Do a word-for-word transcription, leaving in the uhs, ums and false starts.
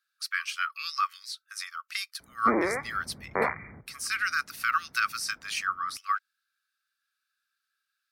Expansion at all levels has either peaked or is near its peak. Consider that the federal deficit this year rose largely.